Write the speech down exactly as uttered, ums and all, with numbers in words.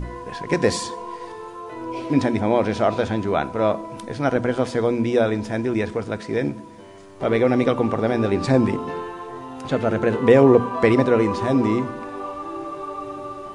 Aquest és un incendi famós, és Horta de Sant Joan, però és una represa el segon dia de l'incendi, el dia després de l'accident, per veure una mica el comportament de l'incendi. Veu el perímetre de l'incendi,